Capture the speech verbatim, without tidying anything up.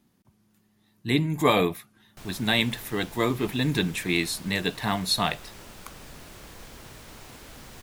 Lynn Grove was named for a grove of linden trees near the town site.